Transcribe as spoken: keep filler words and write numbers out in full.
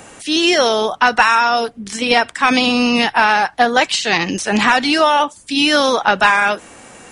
feel about the upcoming uh, elections, and how do you all feel about